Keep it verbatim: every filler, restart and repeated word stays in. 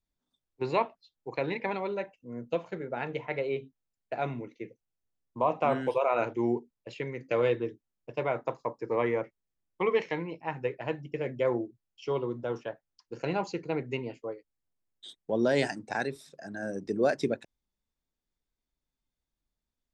بالظبط. وخليني كمان اقول لك ان الطبخ بيبقى عندي حاجه ايه، تامل كده. بقطع امم. الخضار على هدوء، اشم التوابل، اتابع الطبخه بتتغير. كله بيخليني اهدى اهدي كده الجو، الشغل والدوشه، بيخليني افصل كده من الدنيا شويه. والله يعني انت عارف انا دلوقتي